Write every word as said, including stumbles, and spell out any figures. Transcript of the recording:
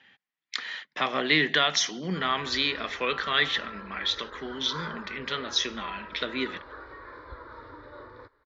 Parallel dazu nahm sie erfolgreich an Meisterkursen und internationalen Klavierwettbewerben teil.